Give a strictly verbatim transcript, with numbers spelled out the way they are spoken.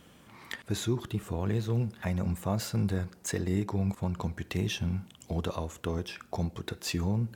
versucht die Vorlesung eine umfassende Zerlegung von Computation oder auf Deutsch Komputation